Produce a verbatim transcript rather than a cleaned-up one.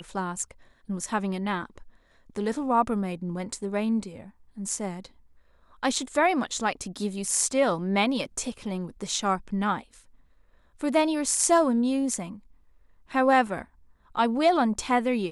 flask and was having a nap, the little robber maiden went to the reindeer and said, "I should very much like to give you still many a tickling with the sharp knife, for then you are so amusing. However, I will untether you